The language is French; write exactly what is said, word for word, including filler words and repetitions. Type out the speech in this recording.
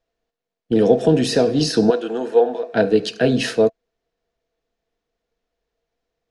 Il reprend du service au mois de novembre avec Haïfa.